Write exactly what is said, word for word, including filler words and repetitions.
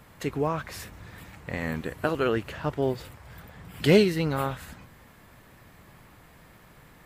take walks, and elderly couples gazing off